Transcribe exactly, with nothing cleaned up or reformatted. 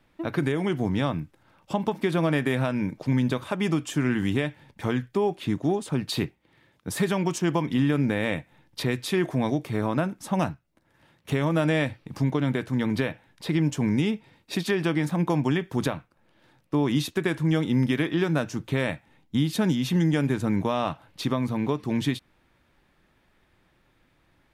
그 내용을 보면 헌법 개정안에 대한 국민적 합의 도출을 위해 별도 기구 설치, 새 정부 출범 일 년 내에 제칠 공화국 개헌안 성안, 개헌안에 분권형 대통령제, 책임 총리, 실질적인 삼권 분립 보장, 또 이십 대 대통령 임기를 일 년 단축해 이천이십육 년 대선과 지방선거 동시